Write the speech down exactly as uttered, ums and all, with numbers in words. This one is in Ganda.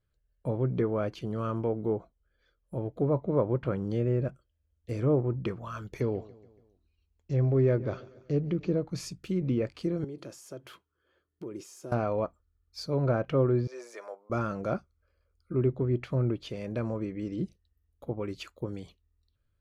Obudde bwa kinywambogo, obukubakuba butonnyerera era obudde bwa mpewo. Embuyaga eddukira ku sipiidi ya kilomita ssatu buli ssaawa so ng'ate oluzzizzi mu bbanga luli ku bitundu kyenda mu bibiri ku buli kikumi.